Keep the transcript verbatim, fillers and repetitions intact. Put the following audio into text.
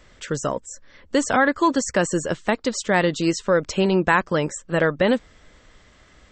results. This article discusses effective strategies for obtaining backlinks that are beneficial